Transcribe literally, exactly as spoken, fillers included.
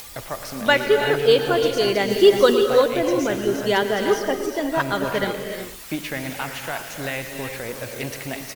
బడ్జెట్ను ఏర్పాటు చేయడానికి కొన్ని కోటలు మరియు త్యాగాలు ఖచ్చితంగా అవసరం.